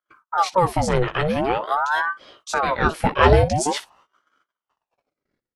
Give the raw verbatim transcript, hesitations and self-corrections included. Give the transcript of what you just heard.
Nicht nur für seine Anhänger, sondern auch für alle, die sich